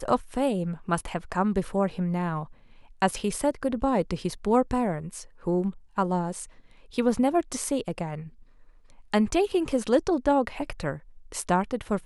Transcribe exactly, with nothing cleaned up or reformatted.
of fame must have come before him now, as he said goodbye to his poor parents, whom, alas, he was never to see again, and taking his little dog Hector, started for